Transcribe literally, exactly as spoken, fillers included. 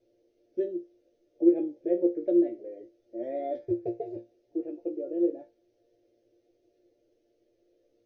ซึ่งครูทำได้หมดทุกตำแหน่งเลยครูทำคนเดียวได้เลยนะ